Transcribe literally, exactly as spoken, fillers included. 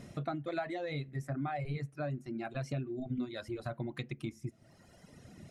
tanto el área de, de ser maestra, de enseñarle hacia alumnos y así, o sea, como que te quisiste